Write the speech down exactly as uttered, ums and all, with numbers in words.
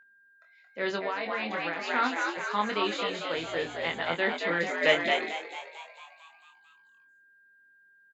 There is a wide range of restaurants, accommodation places, and other tourist venues.